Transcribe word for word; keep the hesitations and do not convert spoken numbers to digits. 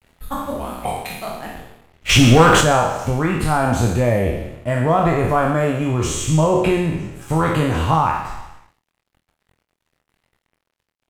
Oh, wow. God. She works out three times a day. And Rhonda, if I may, you were smoking freaking hot.